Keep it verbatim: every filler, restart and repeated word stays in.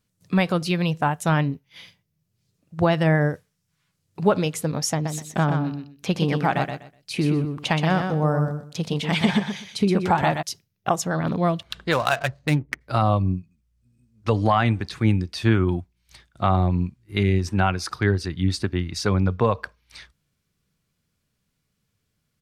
Michael, do you have any thoughts on whether what makes the most sense, um, um, taking your product, product to China, China or taking China to, to your product, product elsewhere around the world? Yeah, well, I, I think um, the line between the two um, is not as clear as it used to be. So in the book,